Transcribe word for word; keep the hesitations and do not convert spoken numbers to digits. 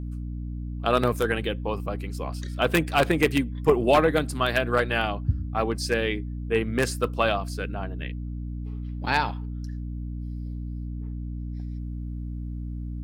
I don't know if they're going to get both Vikings losses. I think I think if you put water gun to my head right now, I would say they missed the playoffs at nine and eight. Wow.